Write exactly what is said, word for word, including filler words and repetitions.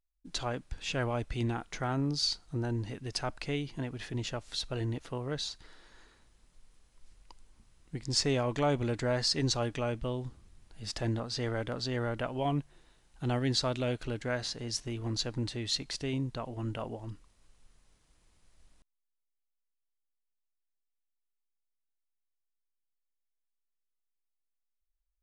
type show I P nat trans and then hit the tab key, and it would finish off spelling it for us. We can see our global address inside global is ten dot zero dot zero dot one, and our inside local address is the one seventy-two dot sixteen dot one dot one.